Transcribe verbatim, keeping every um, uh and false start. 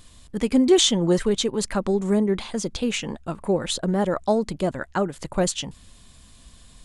The condition with which it was coupled rendered hesitation, of course, a matter altogether out of the question.